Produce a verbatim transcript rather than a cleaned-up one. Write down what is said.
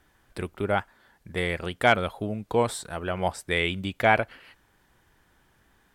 estructura de Ricardo Juncos, hablamos de indicar